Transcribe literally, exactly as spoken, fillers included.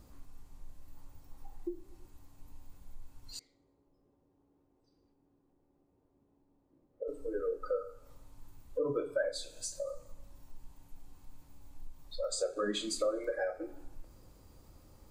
Hopefully it'll occur a little bit faster this time. So our separation's starting to happen.